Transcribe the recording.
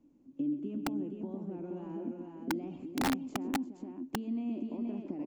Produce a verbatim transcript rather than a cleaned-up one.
En tiempos de posverdad, la escucha tiene otras características.